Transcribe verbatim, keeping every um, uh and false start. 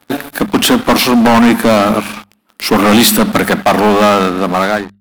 que potser per molt una mica surrealista, perquè parlo de, de Maragall.